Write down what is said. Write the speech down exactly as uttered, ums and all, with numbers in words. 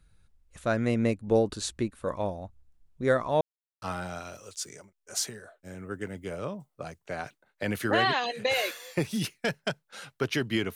If I may make bold to speak for all, we are all... Uh, let's see, I'm going to guess here. And we're going to go like that. And if you're ready... Ah, I'm big. Yeah, but you're beautiful.